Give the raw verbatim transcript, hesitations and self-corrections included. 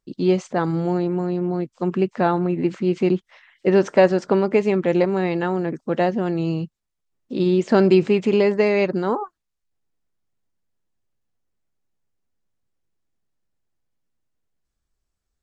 y está muy, muy, muy complicado, muy difícil. Esos casos como que siempre le mueven a uno el corazón y, y son difíciles de ver, ¿no?